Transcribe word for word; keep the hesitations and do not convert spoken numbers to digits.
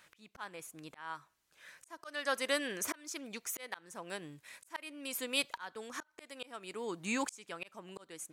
비판했습니다. 사건을 저지른 삼십육 세 남성은 살인 미수 및 아동 학대 등의 혐의로 뉴욕시경에 검거됐습니다.